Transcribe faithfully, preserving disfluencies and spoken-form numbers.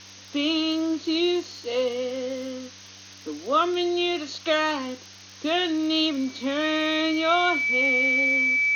things you said. The woman you described couldn't even turn your head.